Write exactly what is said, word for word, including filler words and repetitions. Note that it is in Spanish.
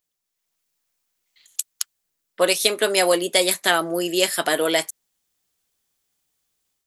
Por ejemplo, mi abuelita ya estaba muy vieja, paró la